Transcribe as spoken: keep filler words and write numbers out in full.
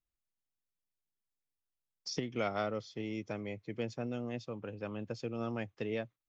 Sí, claro, sí, también estoy pensando en eso, precisamente hacer una maestría